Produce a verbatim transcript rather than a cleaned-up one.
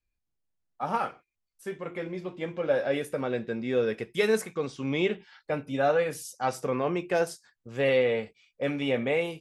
Ajá, sí, porque al mismo tiempo la- hay este malentendido de que tienes que consumir cantidades astronómicas de M D M A